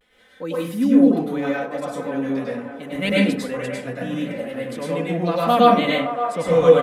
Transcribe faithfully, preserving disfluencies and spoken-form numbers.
Och i fjol tror jag att det var så kom ut en, en remix på det, som heter Liten Remix. Så om ni googlar fram det så hör